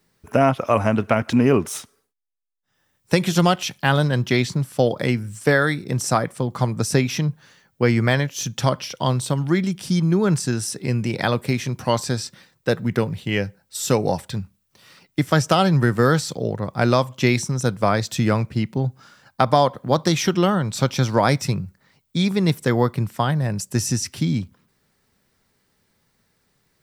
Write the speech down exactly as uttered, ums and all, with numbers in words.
With that, I'll hand it back to Niels. Thank you so much, Alan and Jason, for a very insightful conversation where you managed to touch on some really key nuances in the allocation process that we don't hear so often. If I start in reverse order, I love Jason's advice to young people about what they should learn, such as writing. Even if they work in finance, this is key.